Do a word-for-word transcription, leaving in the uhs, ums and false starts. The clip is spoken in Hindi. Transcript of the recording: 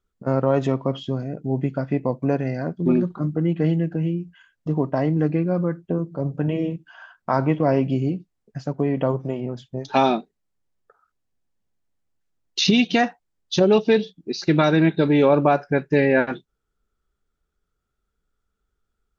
रॉय जैकब्स जो है वो भी काफी पॉपुलर है यार। तो मतलब हम्म। कंपनी कहीं ना कहीं, देखो टाइम लगेगा बट कंपनी आगे तो आएगी ही, ऐसा कोई डाउट नहीं है उसमें। हाँ ठीक है, चलो फिर इसके बारे में कभी और बात करते हैं यार।